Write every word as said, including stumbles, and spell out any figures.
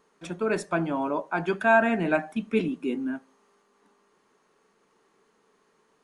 calciatore spagnolo a giocare nella Tippeligaen.